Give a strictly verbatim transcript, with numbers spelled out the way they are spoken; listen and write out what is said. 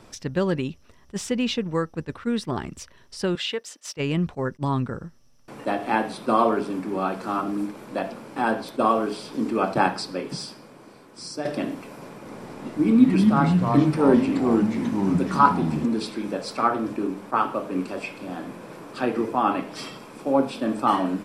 stability, the city should work with the cruise lines so ships stay in port longer. That adds dollars into our economy, that adds dollars into our tax base. Second, we need to start encouraging the cottage industry that's starting to crop up in Ketchikan, hydroponics, forged and found.